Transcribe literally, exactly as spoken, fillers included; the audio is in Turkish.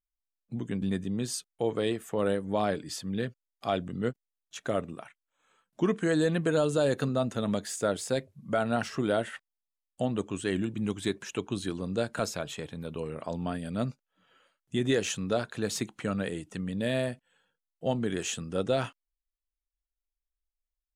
bugün dinlediğimiz Away for a While isimli albümü çıkardılar. Grup üyelerini biraz daha yakından tanımak istersek, Bernhard Schuller on dokuz Eylül bin dokuz yüz yetmiş dokuz yılında Kassel şehrinde doğuyor Almanya'nın. yedi yaşında klasik piyano eğitimine, on bir yaşında da